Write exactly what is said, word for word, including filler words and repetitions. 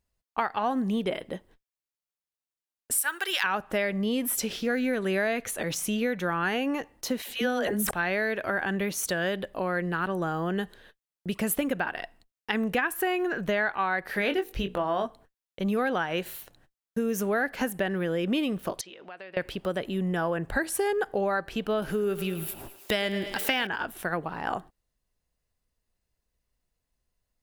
are all needed. Somebody out there needs to hear your lyrics or see your drawing to feel inspired or understood or not alone. Because think about it. I'm guessing there are creative people in your life whose work has been really meaningful to you, whether they're people that you know in person or people who you've been a fan of for a while.